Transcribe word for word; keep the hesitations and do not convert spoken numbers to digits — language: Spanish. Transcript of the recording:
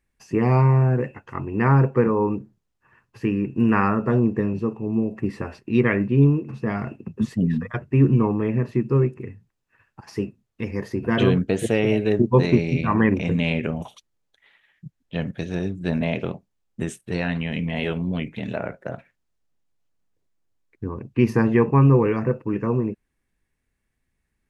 pasear, a caminar, pero sí, nada tan intenso como quizás ir al gym. O sea, si soy Ujú. activo, no me ejercito de que así, Yo ejercitarme empecé activo desde físicamente. enero, yo empecé desde enero de este año y me ha ido muy bien, la verdad. ¿No? Quizás yo cuando vuelva a República Dominicana